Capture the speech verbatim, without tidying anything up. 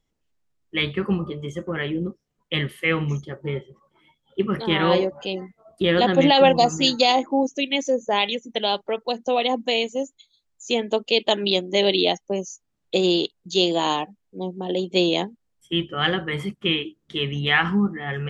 Le he hecho como quien dice por ahí uno, el feo muchas veces. Y pues Ay, quiero, ok. quiero La, pues también la como verdad sí, cambiar. ya es justo y necesario, si te lo ha propuesto varias veces, siento que también deberías pues eh, llegar, no es mala idea. Sí, todas las veces que, que viajo realmente